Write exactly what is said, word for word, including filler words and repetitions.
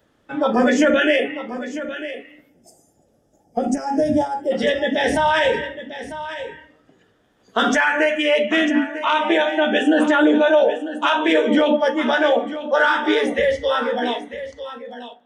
भविष्य बने भविष्य बने हम चाहते हैं कि आपके जेब में पैसा आए पैसा आए हम चाहते हैं कि एक दिन आप भी अपना बिजनेस चालू करो, आप भी उद्योगपति बनो और आप भी इस देश को आगे बढ़ाओ देश को आगे बढ़ाओ